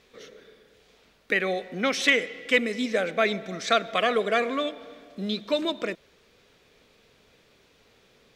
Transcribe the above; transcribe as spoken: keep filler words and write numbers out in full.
Pero no sé qué medidas va a impulsar para lograrlo, ni cómo pretende.